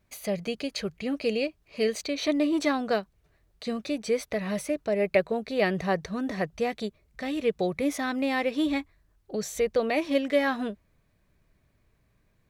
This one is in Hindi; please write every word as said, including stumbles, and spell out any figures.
सर्दी की छुट्टियों के लिए हिल स्टेशन नहीं जाऊँगा, क्योंकि जिस तरह से पर्यटकों की अंधाधुंध हत्या की कई रिपोर्टें सामने आ रही हैं, उससे तो मैं हिल गया हूँ।